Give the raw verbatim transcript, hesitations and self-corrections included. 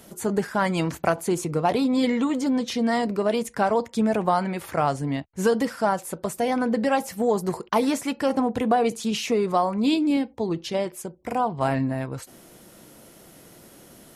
С дыханием в процессе говорения люди начинают говорить короткими рваными фразами, задыхаться, постоянно добирать воздух, а если к этому прибавить еще и волнение, получается провальное выступление.